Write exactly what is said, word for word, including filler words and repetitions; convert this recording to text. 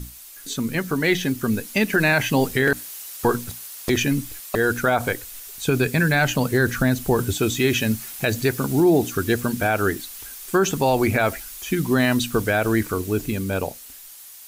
Some information from the International Air Transport Association air traffic. So the International Air Transport Association has different rules for different batteries. First of all, we have two grams per battery for lithium metal.